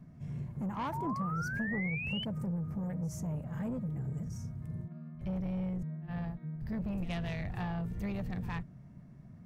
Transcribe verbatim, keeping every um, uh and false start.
And oftentimes people will pick up the report and say, I didn't know this. It is a grouping together of three different factors.